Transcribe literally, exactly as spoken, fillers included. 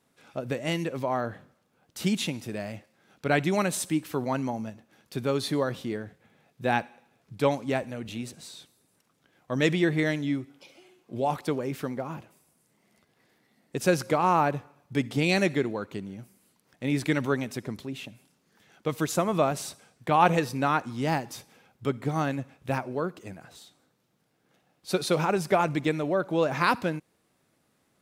uh, the end of our teaching today, but I do want to speak for one moment to those who are here that don't yet know Jesus. Or maybe you're here and you walked away from God. It says God began a good work in you, and he's going to bring it to completion. But for some of us, God has not yet begun that work in us. So, so how does God begin the work? Well, it happens